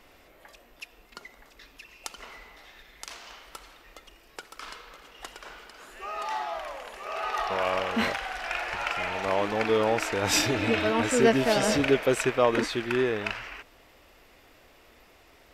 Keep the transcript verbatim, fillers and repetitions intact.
On a Renan devant, c'est assez, assez difficile faire, ouais. de passer par-dessus lui. Et...